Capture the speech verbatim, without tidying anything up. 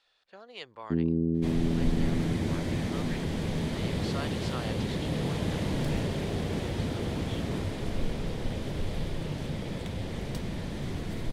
Johnny and Barney. The exciting scientists joined them.